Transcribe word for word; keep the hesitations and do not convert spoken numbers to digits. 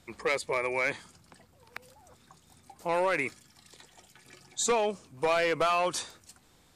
Impressed, by the way. Alrighty. So, by about